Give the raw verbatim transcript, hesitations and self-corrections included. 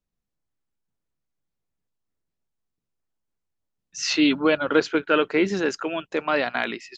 Sí, bueno, respecto a lo que dices, es como un tema de análisis,